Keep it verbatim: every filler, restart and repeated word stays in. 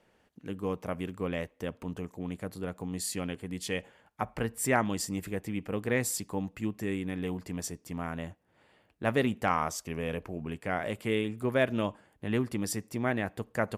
Leggo tra virgolette appunto il comunicato della Commissione che dice: apprezziamo i significativi progressi compiuti nelle ultime settimane. La verità, scrive Repubblica, è che il governo nelle ultime settimane ha toccato